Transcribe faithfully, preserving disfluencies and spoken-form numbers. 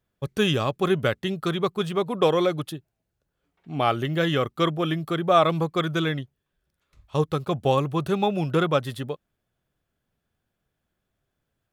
ମତେ ୟା' ପରେ ବ୍ୟାଟିଂ କରିବାକୁ ଯିବାକୁ ଡର ଲାଗୁଚି । ମାଲିଙ୍ଗା ୟର୍କର ବୋଲିଂ କରିବା ଆରମ୍ଭ କରିଦେଲେଣି, ଆଉ ତାଙ୍କ ବଲ୍ ବୋଧେ ମୋ ମୁଣ୍ଡରେ ବାଜିଯିବ ।